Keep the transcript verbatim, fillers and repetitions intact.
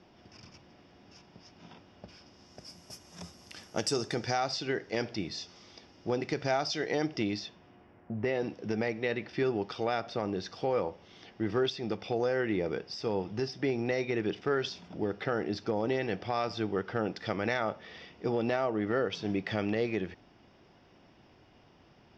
until the capacitor empties. When the capacitor empties, then the magnetic field will collapse on this coil, reversing the polarity of it. So this being negative at first, where current is going in, and positive where current's coming out, it will now reverse and become negative.